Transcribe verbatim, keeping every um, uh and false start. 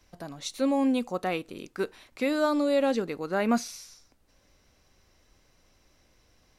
あなたの質問に答えていく キューアンドエー ラジオでございます。